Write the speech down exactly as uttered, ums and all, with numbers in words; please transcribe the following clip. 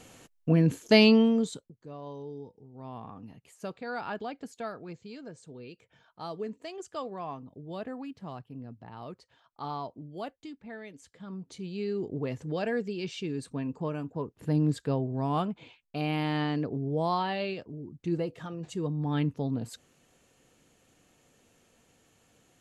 When things go wrong. So, Kara, I'd like to start with you this week. Uh, when things go wrong, what are we talking about? Uh, what do parents come to you with? What are the issues when, quote unquote, things go wrong? And why w- do they come to a mindfulness?